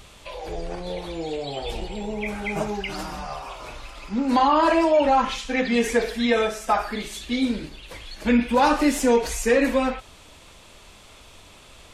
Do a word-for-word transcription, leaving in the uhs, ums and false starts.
Mare oraș trebuie să fie ăsta, Crispin. În toate se observă